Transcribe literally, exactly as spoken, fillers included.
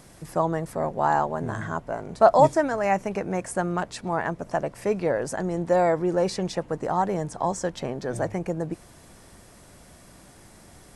filming for a while when that happened. But ultimately, I think it makes them much more empathetic figures. I mean, their relationship with the audience also changes. I think in the beginning,